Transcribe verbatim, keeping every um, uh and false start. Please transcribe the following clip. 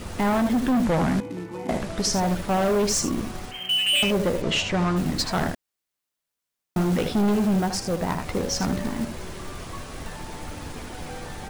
Alan had been born beside a faraway sea. All of it was strong in his heart, but he knew he must go back to it sometime.